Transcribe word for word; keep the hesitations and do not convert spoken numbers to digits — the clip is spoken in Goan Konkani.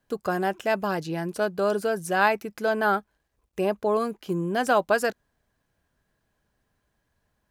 दुकानांतल्या भाजयांचो दर्जो जाय तितलो ना तें पळोवन खिन्न जावपासारकें